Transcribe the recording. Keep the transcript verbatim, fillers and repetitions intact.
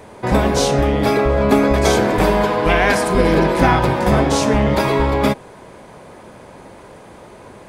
Country, last will cop country.